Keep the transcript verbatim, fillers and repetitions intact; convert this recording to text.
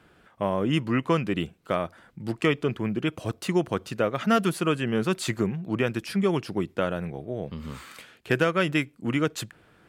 어, 이 물건들이, 그러니까 묶여있던 돈들이 버티고 버티다가 하나둘 쓰러지면서 지금 우리한테 충격을 주고 있다라는 거고, 음흠. 게다가 이제 우리가 집